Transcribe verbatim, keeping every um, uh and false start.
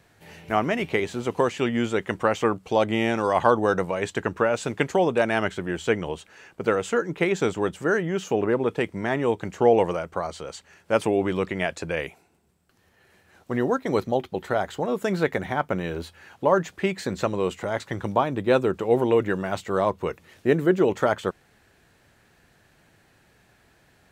Now, in many cases, of course, you'll use a compressor plug-in or a hardware device to compress and control the dynamics of your signals. But there are certain cases where it's very useful to be able to take manual control over that process. That's what we'll be looking at today. When you're working with multiple tracks, one of the things that can happen is large peaks in some of those tracks can combine together to overload your master output. The individual tracks are